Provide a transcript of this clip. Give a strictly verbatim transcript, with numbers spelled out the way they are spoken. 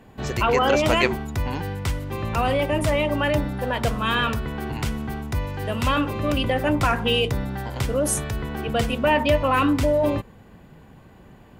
sedikit. Awalnya terus bagaimana? Kan, hmm? Awalnya kan saya kemarin kena demam. Hmm. Demam itu lidah kan pahit. Hmm. Terus tiba-tiba dia ke lambung.